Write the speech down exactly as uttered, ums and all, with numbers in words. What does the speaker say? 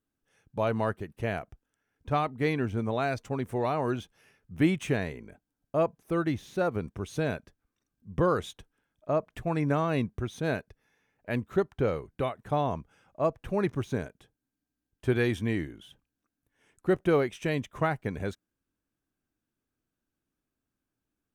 by market cap. Top gainers in the last twenty-four hours, VeChain up thirty-seven percent, Burst up twenty-nine percent, and Crypto dot com up twenty percent. Today's news. Crypto exchange Kraken has